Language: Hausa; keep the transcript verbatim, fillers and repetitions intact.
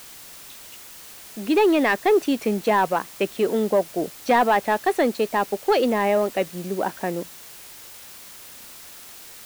Gidan yana kan titin Jaba da ke Ungwaggo. Jaba ta kasance tafi ko ina yawan ƙabilu a Kano.